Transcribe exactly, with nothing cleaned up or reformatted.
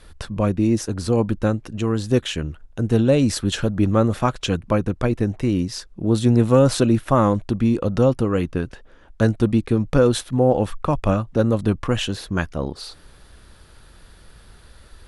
by this exorbitant jurisdiction, and the lace which had been manufactured by the patentees was universally found to be adulterated and to be composed more of copper than of the precious metals.